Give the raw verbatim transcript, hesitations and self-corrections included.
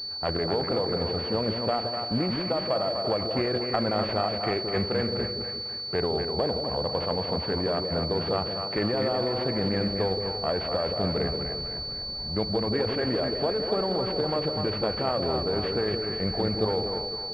Agregó que la organización está lista para cualquier amenaza que enfrente. Pero bueno, ahora pasamos con Celia Mendoza, que le ha dado seguimiento a esta cumbre. Buenos días, Celia. ¿Cuáles fueron los temas destacados de este encuentro